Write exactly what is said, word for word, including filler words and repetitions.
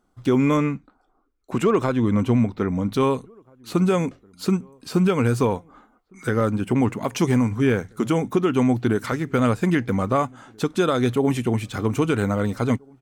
없는 구조를 가지고 있는 종목들을 먼저 선정 선, 선정을 해서 내가 이제 종목을 좀 압축해 놓은 후에 그 종, 그들 종목들의 가격 변화가 생길 때마다 적절하게 조금씩 조금씩 자금 조절해 나가는 게 가장